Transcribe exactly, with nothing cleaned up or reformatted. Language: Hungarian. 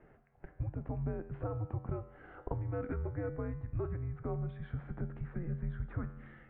Mutatom be számotokra, ami már önmagában egy nagyon izgalmas és összetett kifejezés, úgyhogy